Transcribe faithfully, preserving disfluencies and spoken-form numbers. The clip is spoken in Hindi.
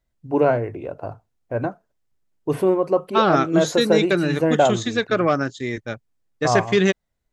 बुरा आइडिया था, है ना। उसमें मतलब कि हाँ, उससे नहीं अननेसेसरी करना चाहिए, चीजें कुछ डाल उसी दी से थी। करवाना चाहिए था। जैसे हाँ फिर